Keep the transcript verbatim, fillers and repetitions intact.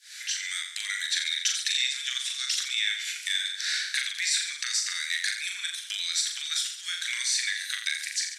Poremećaj ličnosti je između ostalog što mi je, kad opisujemo ta stanja, kad mi imamo neku bolest, bolest uvek nosi nekakav deficit.